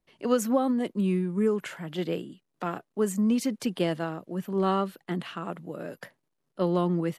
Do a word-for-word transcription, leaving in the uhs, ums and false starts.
It was one that knew real tragedy, but was knitted together with love and hard work, along with